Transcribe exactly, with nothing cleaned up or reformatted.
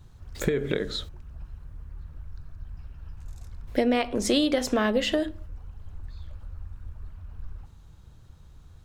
Fehlplex. Bemerken Sie das Magische?